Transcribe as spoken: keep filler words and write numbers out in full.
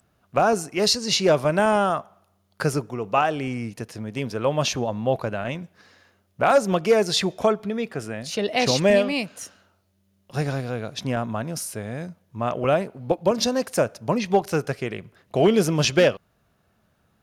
ואז יש איזושהי הבנה כזו גלובלית, אתם יודעים, זה לא משהו עמוק עדיין, ואז מגיע איזשהו קול פנימי כזה, של אש שאומר, פנימית. רגע, רגע, רגע, שנייה, מה אני עושה? מה, אולי, בוא, בוא נשנה קצת, בוא נשבור קצת את הכלים. קוראים לזה משבר.